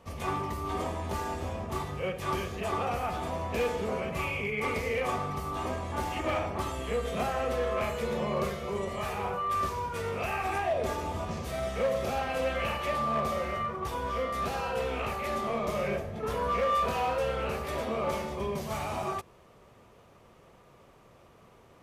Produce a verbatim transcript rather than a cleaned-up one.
Que tu seras de souvenirs, tu vois, je parlerai que molle pour moi. Je parle rock'n'roll, je parle rock'n'roll, je parle rock'n'roll pour moi.